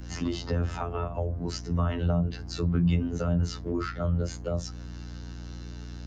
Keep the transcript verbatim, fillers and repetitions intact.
Schließlich der Pfarrer August Weinland zu Beginn seines Ruhestandes das